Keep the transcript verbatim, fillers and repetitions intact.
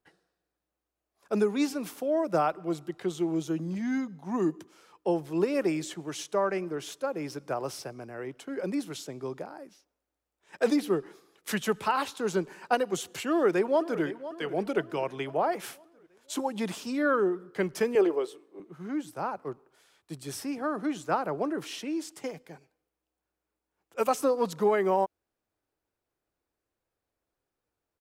And the reason for that was because there was a new group of ladies who were starting their studies at Dallas Seminary too. And these were single guys. And these were future pastors, and, and it was pure. They wanted a, they wanted a godly wife. So what you'd hear continually was, who's that? Or, did you see her? Who's that? I wonder if she's taken. That's not what's going on.